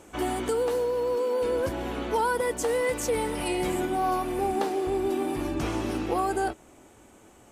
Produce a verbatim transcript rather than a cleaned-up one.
的路，我的剧情已落幕，我的